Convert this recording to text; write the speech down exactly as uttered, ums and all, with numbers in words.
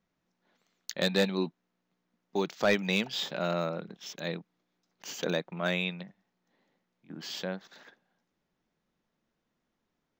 and then we'll put five names. Uh, let's, I select mine, Yusuf.